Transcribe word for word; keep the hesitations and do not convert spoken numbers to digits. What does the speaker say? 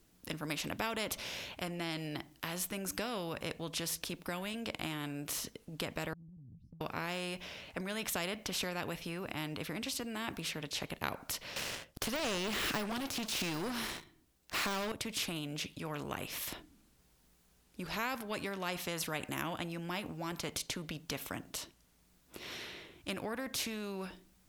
information about it. And then as things go, it will just keep growing and get better. So I am really excited to share that with you. And if you're interested in that, be sure to check it out. Today, I want to teach you how to change your life. You have what your life is right now, and you might want it to be different. In order to